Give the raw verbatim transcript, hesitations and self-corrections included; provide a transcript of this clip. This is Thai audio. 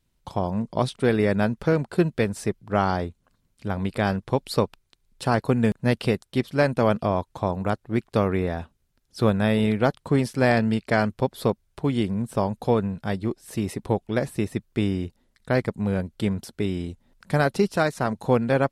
ของออสเตรเลียนั้นเพิ่มขึ้นเป็นสิบรายหลังมีการพบศพชายคนหนึ่งในเขตกิปส์แลนด์ตะวันออกของรัฐวิกตอเรียส่วนในรัฐควีนส์แลนด์มีการพบศพผู้หญิงสองคนอายุสี่สิบหกและสี่สิบปีใกล้กับเมืองกิมส์บีขณะที่ชายสามคนได้รับ